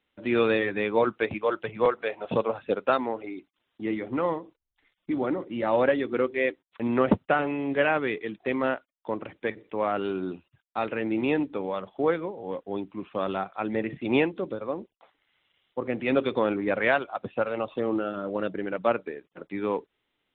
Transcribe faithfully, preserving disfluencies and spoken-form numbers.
partido de, de golpes y golpes y golpes, nosotros acertamos y, y ellos no. Y bueno, y ahora yo creo que no es tan grave el tema con respecto al, al rendimiento o al juego, o, o incluso a la, al merecimiento, perdón, porque entiendo que con el Villarreal, a pesar de no ser una buena primera parte, el partido